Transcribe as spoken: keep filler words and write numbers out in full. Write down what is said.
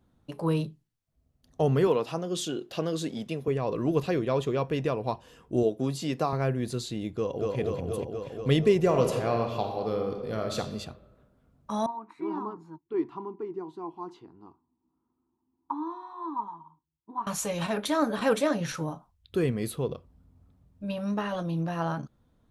规。哦，没有了，他那个是他那个是一定会要的。如果他有要求要背调的话，我估计大概率这是一个 OK 的工作，没背调了才要好好的呃想一想。哦，这样子。对他们背调是要花钱的。哦，哇塞，还有这样还有这样一说。对，没错的。明白了，明白了。